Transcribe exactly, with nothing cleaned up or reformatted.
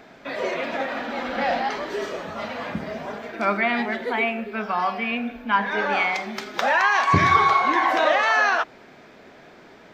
Program, we're playing Vivaldi, not Vivienne. Yeah!